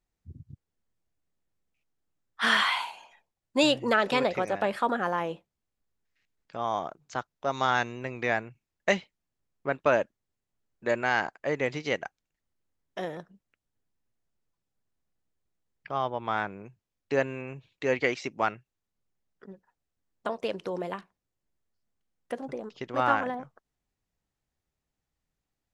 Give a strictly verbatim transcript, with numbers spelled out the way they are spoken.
นี่อีกนานแค่ไหนก่อนจะไปเข้ามหาลัยก็สักประมาณหนึ่งเดือนเอ้ยมันเปิดเดือนหน้าเอ้ยเดือนที่เจ็ดอ่ะเออก็ประมาณเดือนเดือนกับอีกสิบวันต้องเตรียมตัวไหมล่ะก็ต้องเตรียมไม่คิดว่าต้องก็แล้ว